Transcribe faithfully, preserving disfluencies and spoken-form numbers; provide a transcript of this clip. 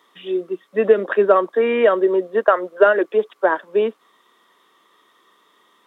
J'ai décidé de me présenter en deux mille dix-huit en me disant le pire qui peut arriver,